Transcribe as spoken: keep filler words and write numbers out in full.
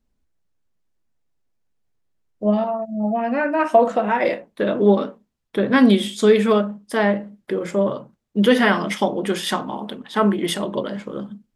哇哇，那那好可爱耶！对我，对，那你所以说在比如说你最想养的宠物就是小猫，对吗？相比于小狗来说的话。